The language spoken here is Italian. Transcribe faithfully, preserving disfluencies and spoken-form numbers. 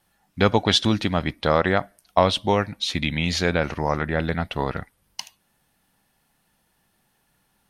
Dopo quest'ultima vittoria, Osborne si dimise dal ruolo di allenatore.